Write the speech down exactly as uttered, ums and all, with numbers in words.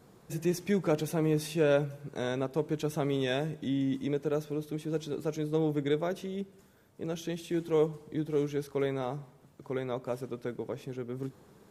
To jest piłka, czasami jest się na topie, czasami nie i, i my teraz po prostu musimy zacząć, zacząć znowu wygrywać i, i na szczęście jutro, jutro już jest kolejna, kolejna okazja do tego właśnie, żeby wrócić.